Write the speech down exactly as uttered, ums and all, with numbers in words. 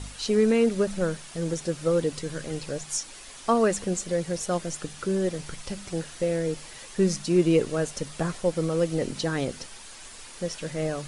She remained with her and was devoted to her interests, always considering herself as the good and protecting fairy whose duty it was to baffle the malignant giant, Mister Hale.